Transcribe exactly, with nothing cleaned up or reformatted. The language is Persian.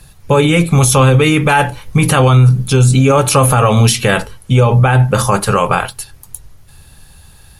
با یک مصاحبهی بد میتوان جزئیات را فراموش کرد یا بد به خاطر آورد.